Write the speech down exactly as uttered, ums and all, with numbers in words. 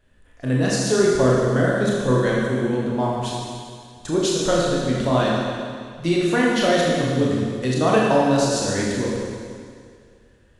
and a necessary part of America's program for rural democracy. To which the President replied, "The enfranchisement of women is not at all necessary to